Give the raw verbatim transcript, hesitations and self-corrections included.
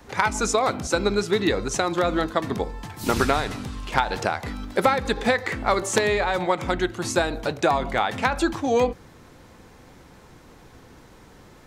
Pass this on, send them this video. This sounds rather uncomfortable. Number nine, cat attack. If I have to pick, I would say I'm one hundred percent a dog guy. Cats are cool.